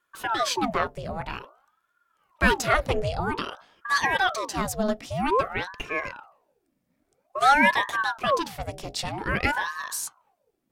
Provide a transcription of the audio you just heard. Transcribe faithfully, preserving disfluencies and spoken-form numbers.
Information about the order. By tapping the order, the order details will appear in the right color. The order can be printed for the kitchen or other use.